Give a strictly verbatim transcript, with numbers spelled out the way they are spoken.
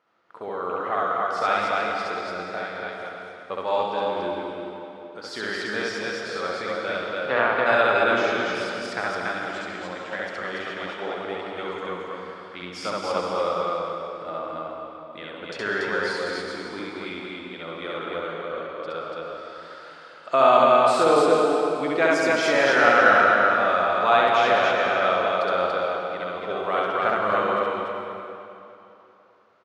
core hard science systems that have evolved into a serious business. So I think that yeah, that evolution is, is kind of an interesting like transformation, like what we can go from being somewhat of a uh, you know materialist to completely you know the other way. But uh, uh, so, so we've got some chatter on our uh, live chat.